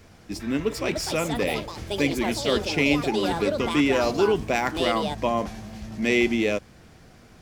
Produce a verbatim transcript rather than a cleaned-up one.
And it looks like Sunday, things are going to start changing a little bit. There'll be a little background bump, maybe a